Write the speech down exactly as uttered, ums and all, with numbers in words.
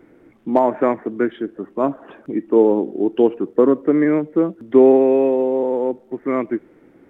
Мал шанса беше с нас и то от още от първата минута до последната